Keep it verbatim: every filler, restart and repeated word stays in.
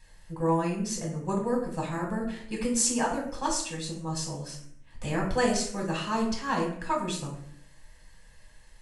Groins and the woodwork of the harbor, you can see other clusters of mussels. They are placed where the high tide covers them.